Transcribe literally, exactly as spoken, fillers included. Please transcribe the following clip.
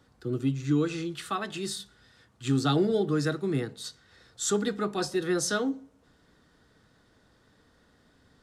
Então, no vídeo de hoje, a gente fala disso, de usar um ou dois argumentos. Sobre propósito de intervenção,